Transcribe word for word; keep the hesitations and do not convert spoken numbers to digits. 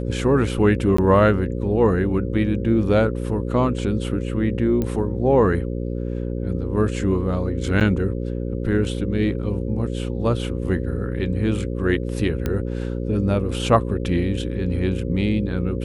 The shortest way to arrive at glory would be to do that for conscience which we do for glory, and the virtue of Alexander appears to me of much less vigor in his great theatre than that of Socrates in his mean and